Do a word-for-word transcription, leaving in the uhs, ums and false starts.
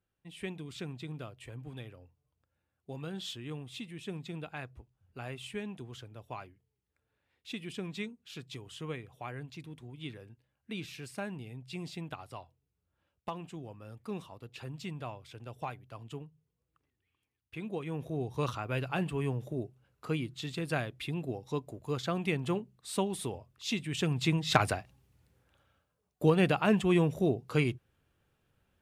宣读圣经的全部内容。我们使用戏剧圣经的 app 来宣读神的话语。戏剧圣经是九十位华人基督徒艺人历时三年精心打造，帮助我们更好地沉浸到神的话语当中。苹果用户和海外的安卓用户可以直接在苹果和谷歌商店中搜索戏剧圣经下载。国内的安卓用户可以